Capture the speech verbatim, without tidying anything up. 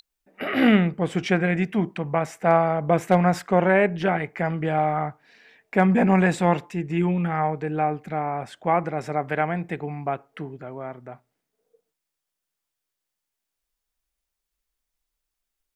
Può succedere di tutto, basta, basta una scorreggia e cambia- cambiano le sorti di una o dell'altra squadra, sarà veramente combattuta, guarda.